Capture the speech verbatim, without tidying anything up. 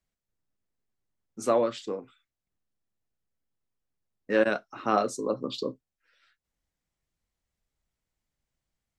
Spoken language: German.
Sauerstoff. Ja, ja, H ist Wasserstoff.